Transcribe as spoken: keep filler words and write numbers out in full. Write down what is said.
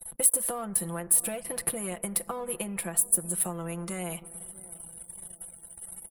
Mister Thornton went straight and clear into all the interests of the following day.